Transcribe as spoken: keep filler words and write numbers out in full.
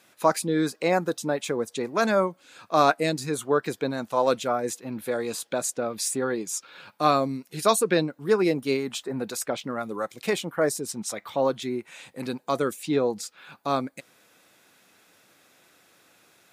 Fox News and The Tonight Show with Jay Leno, uh, and his work has been anthologized in various best-of series. Um, he's also been really engaged in the discussion around the replication crisis in psychology and in other fields. Um,